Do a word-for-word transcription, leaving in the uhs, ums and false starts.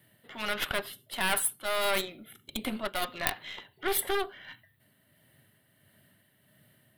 typu na przykład ciasto i, i tym podobne. Po prostu